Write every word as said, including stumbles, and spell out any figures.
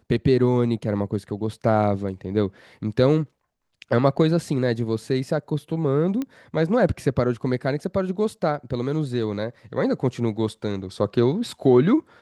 pepperoni, que era uma coisa que eu gostava, entendeu? Então, é uma coisa assim, né, de você ir se acostumando, mas não é porque você parou de comer carne que você parou de gostar, pelo menos eu, né? Eu ainda continuo gostando, só que eu escolho